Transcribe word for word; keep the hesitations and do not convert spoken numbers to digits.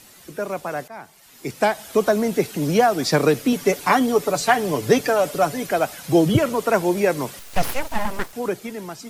para acá. Está totalmente estudiado y se repite año tras año, década tras década, gobierno tras gobierno. Los pobres tienen masivamente